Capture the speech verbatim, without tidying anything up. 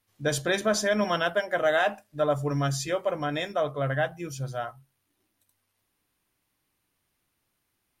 Després va ser nomenat encarregat de la formació permanent del clergat diocesà.